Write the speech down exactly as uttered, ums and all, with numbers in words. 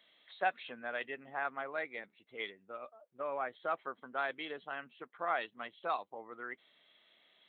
exception that I didn't have my leg amputated. Though, though I suffer from diabetes, I am surprised myself over the